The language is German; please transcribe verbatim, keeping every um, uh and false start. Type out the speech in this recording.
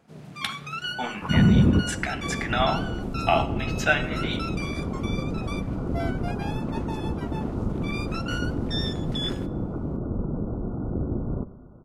Und wir nehmen uns ganz genau auch nicht seine Liebe.